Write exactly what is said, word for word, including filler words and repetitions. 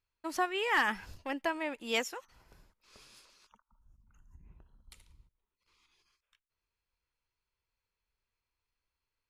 No sabía. Cuéntame, ¿y eso?